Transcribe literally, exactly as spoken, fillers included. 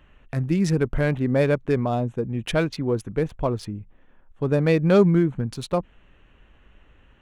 and these had apparently made up their minds that neutrality was the best policy, for they made no movement to stop